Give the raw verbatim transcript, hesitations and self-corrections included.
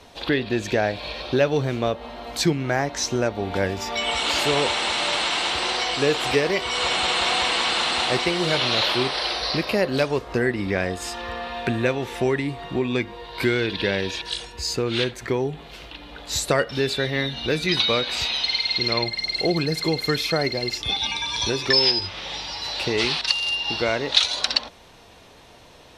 upgrade this guy, level him up to max level, guys. So let's get it. I think we have enough food. Look at level thirty, guys, but level forty will look good, guys. So let's go start this right here. Let's use bucks, you know. Oh, let's go first try, guys. Let's go. Okay, we got it.